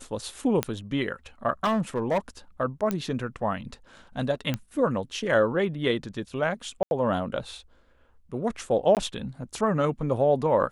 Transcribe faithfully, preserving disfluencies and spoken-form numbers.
was full of his beard, our arms were locked, our bodies intertwined, and that infernal chair radiated its legs all around us. The watchful Austin had thrown open the hall door,